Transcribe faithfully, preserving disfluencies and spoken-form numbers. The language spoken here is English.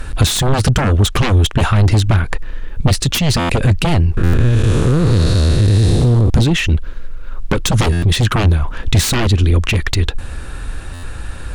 As soon as the door was closed behind his back, Mister Cheesacre again position, but to this Missus Greenow decidedly objected.